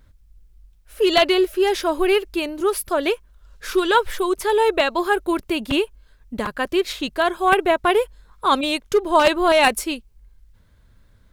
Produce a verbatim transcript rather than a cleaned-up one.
Philadelphia শহরের কেন্দ্রস্থলে সুলভ শৌচালয় ব্যবহার করতে গিয়ে ডাকাতির শিকার হওয়ার ব্যাপারে আমি একটু ভয়ে ভয়ে আছি।